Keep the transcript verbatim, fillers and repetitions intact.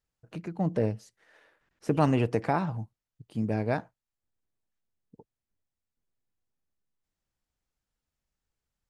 O que que acontece? Você planeja ter carro aqui em B H?